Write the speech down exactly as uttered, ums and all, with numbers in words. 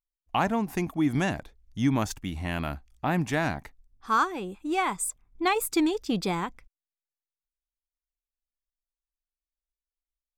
I don't think we've met. You must be Hannah. I'm Jack. Hi, yes. Nice to meet you, Jack.